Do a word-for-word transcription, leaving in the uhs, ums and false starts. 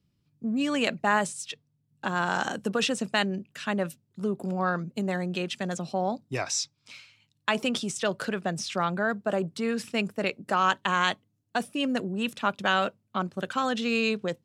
really at best, uh, the Bushes have been kind of lukewarm in their engagement as a whole. Yes. I think he still could have been stronger, but I do think that it got at a theme that we've talked about on Politicology with